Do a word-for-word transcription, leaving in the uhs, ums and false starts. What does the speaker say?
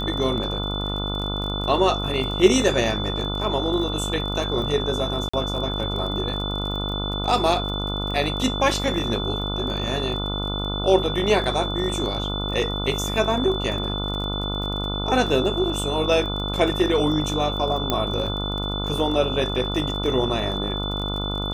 görmedi. Ama hani Harry'i de beğenmedin. Tamam, onunla da sürekli takılan. Harry de zaten salak salak takılan biri. Ama yani git başka birini bul, değil mi? Yani orada dünya kadar büyücü var. E, eksik adam yok yani. Aradığını bulursun. Orada kaliteli oyuncular falan vardı. Kız onları reddetti, gitti Ron'a yani.